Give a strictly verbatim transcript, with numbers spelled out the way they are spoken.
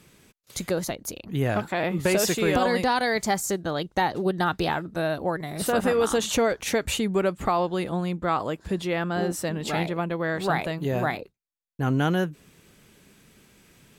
to go sightseeing. Yeah. Okay. Basically, so but only... her daughter attested that like that would not be out of the ordinary. So if it was mom. a short trip, she would have probably only brought like pajamas and a change right. of underwear or something. Right. Yeah. Right. Now none of